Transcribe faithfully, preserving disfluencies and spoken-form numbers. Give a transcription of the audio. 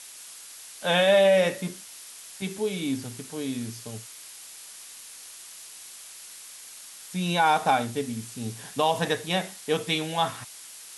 É, tipo, tipo isso, tipo isso. Sim, ah, tá, entendi, sim. Nossa, ainda tinha. Eu tenho uma